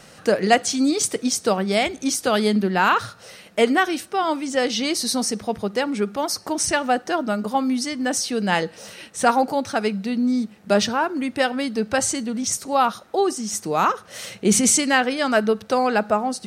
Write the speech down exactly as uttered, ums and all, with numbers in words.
latiniste, historienne, historienne de l'art. Elle n'arrive pas à envisager, ce sont ses propres termes, je pense, conservateur d'un grand musée national. Sa rencontre avec Denis Bajram lui permet de passer de l'histoire aux histoires, et ses scénarios, en adoptant l'apparence